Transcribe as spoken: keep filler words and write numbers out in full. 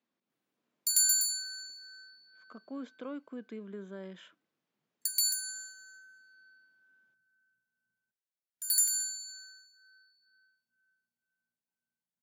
в какую стройку и ты влезаешь?